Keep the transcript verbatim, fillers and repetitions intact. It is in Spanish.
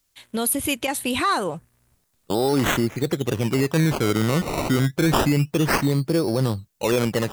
No sé si te has fijado. Uy, sí, fíjate que por ejemplo yo con mis sobrinos siempre, siempre, siempre, o bueno, obviamente no